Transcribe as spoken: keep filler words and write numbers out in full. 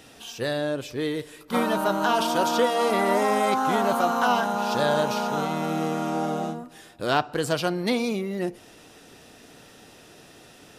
Chercher, qu'une femme a cherché, qu'une femme a cherché. Après sa Janine,